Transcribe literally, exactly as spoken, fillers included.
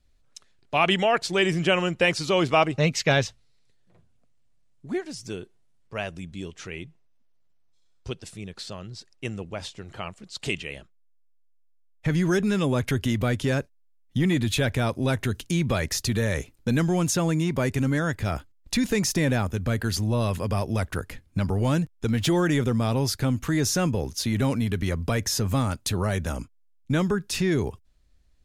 Bobby Marks, ladies and gentlemen. Thanks as always, Bobby. Thanks, guys. Where does the Bradley Beal trade put the Phoenix Suns in the Western Conference? K J M. Have you ridden an electric e-bike yet? You need to check out Lectric E-Bikes today, the number one selling e-bike in America. Two things stand out that bikers love about Lectric. Number one, the majority of their models come pre-assembled, so you don't need to be a bike savant to ride them. Number two,